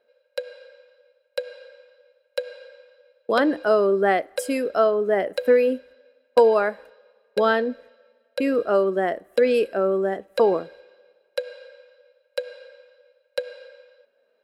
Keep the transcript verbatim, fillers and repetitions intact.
One O let, two O let, three, four, one, two O let, three O let, four.